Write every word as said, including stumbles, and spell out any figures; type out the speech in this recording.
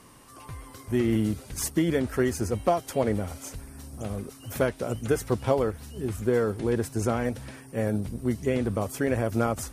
The speed increase is about twenty knots. Uh, in fact, uh, this propeller is their latest design, and we gained about three and a half knots